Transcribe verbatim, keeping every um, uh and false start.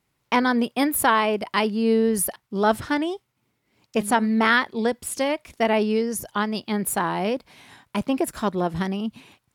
And on the inside, I use Love Honey. It's a matte lipstick that I use on the inside. I think it's called Love Honey.